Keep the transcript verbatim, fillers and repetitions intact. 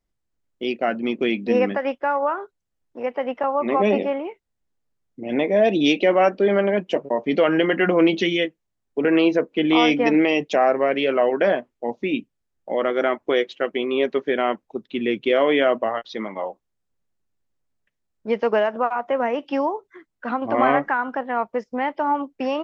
एक आदमी को एक दिन ये में। तरीका हुआ, ये तरीका हुआ मैंने कॉफी के कहा लिए। मैंने कहा यार ये क्या बात हुई, मैंने कहा कॉफी तो अनलिमिटेड होनी चाहिए। बोले नहीं, सबके लिए और एक क्या। दिन में चार बार ही अलाउड है कॉफी। और अगर आपको एक्स्ट्रा पीनी है तो फिर आप खुद की लेके आओ या बाहर से मंगाओ। ये तो गलत बात है भाई, क्यों। हम तुम्हारा हाँ। काम कर रहे हैं ऑफिस में तो हम पियेंगे